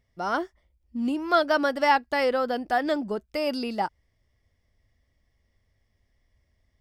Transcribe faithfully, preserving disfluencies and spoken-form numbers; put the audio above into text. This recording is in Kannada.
ವಾಹ್! ನಿಮ್ ಮಗ ಮದ್ವೆ ಆಗ್ತಾ ಇರೋದಂತ ನಂಗ್ ಗೊತ್ತೇ ಇರ್ಲಿಲ್ಲ!